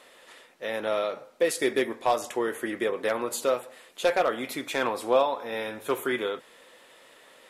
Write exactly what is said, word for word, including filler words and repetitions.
and uh, basically a big repository for you to be able to download stuff. Check out our YouTube channel as well, and feel free to